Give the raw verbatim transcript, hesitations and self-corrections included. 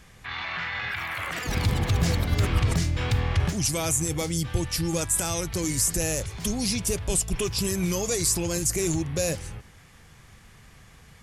Už vás nebaví počúvať stále to isté? Túžite po skutočne novej slovenskej hudbe?